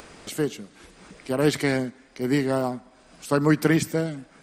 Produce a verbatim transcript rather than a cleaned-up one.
Desfecho. ¿Queréis que, que diga, estoy muy triste?